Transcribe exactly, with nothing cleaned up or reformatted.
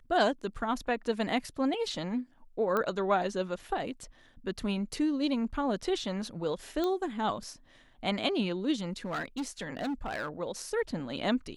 but the prospect of an explanation, or otherwise of a fight, between two leading politicians will fill the House, and any allusion to our Eastern Empire will certainly empty.